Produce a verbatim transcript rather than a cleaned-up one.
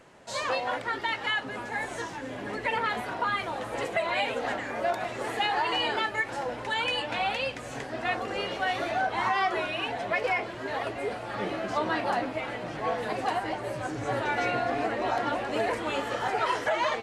People come back up in terms of, we're going to have some finals. Just pick me. So we need number twenty-eight, which I believe was Emily. Right here. Oh my God. I cut it. Sorry.